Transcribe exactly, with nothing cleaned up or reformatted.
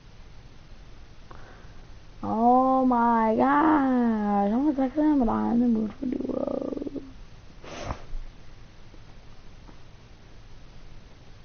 Oh my gosh, I'm attacking him, but I'm in the mood for duo.